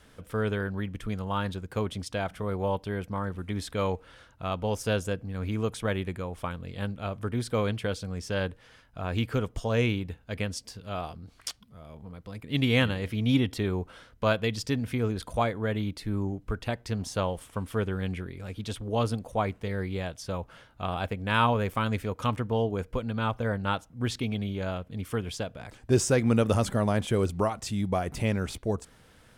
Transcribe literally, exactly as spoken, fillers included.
further and read between the lines of the coaching staff, Troy Walters, Mario Verduzco, uh, both says that, you know, he looks ready to go finally. And uh, Verduzco, interestingly, said uh, he could have played against um, uh, what am I blanking? Indiana if he needed to, but they just didn't feel he was quite ready to protect himself from further injury. Like, he just wasn't quite there yet. So uh, I think now they finally feel comfortable with putting him out there and not risking any uh, any further setback. This segment of the Husker Online Show is brought to you by Tanner Sports.